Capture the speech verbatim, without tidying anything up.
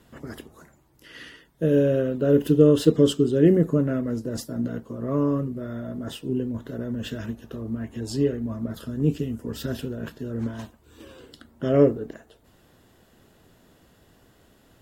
صحبت بکنم. در ابتدا سپاسگزاری میکنم از دستاندرکاران و مسئول محترم شهر کتاب مرکزی آقای محمد خانی که این فرصت رو در اختیار من قرار دادند.